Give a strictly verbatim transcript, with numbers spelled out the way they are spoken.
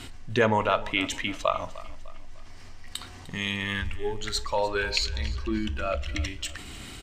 demo.php file. And we'll just call this include.php.